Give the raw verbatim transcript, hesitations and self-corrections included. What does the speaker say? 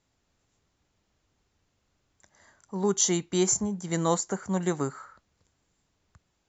лучшие песни девяностых нулевых